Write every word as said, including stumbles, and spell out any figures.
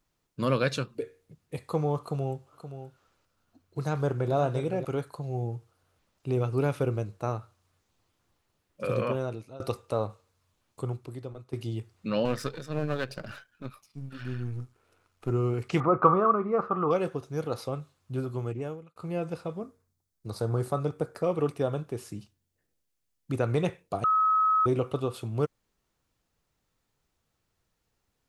No lo cacho. Ve- Es como, es como una mermelada negra, pero es como levadura fermentada que le Oh, ponen al- a la tostada con un poquito de mantequilla. no, eso, eso no lo cachaba. No, no, no, no. Pero es que por comida uno iría a esos lugares, pues tenías razón. Yo te comería las comidas de Japón. No soy muy fan del pescado, pero últimamente sí. Y también España, y los platos son muy